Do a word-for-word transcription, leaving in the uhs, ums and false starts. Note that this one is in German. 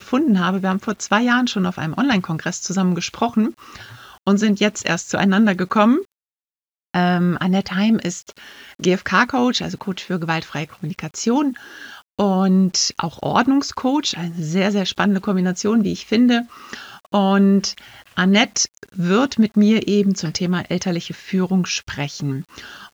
gefunden habe. Wir haben vor zwei Jahren schon auf einem Online-Kongress zusammen gesprochen und sind jetzt erst zueinander gekommen. Ähm, Annette Heim ist G F K-Coach, also Coach für gewaltfreie Kommunikation und auch Ordnungscoach. Eine sehr, sehr spannende Kombination, wie ich finde. Und Annette wird mit mir eben zum Thema elterliche Führung sprechen.